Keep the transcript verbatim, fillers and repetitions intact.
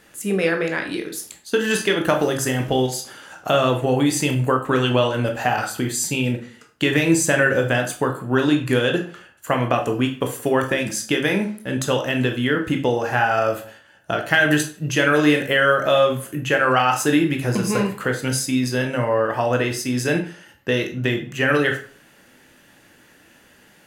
you may or may not use. So to just give a couple examples of what we've seen work really well in the past, we've seen giving-centered events work really good from about the week before Thanksgiving until end of year. People have uh, kind of just generally an air of generosity because it's mm-hmm. like Christmas season or holiday season. They they generally are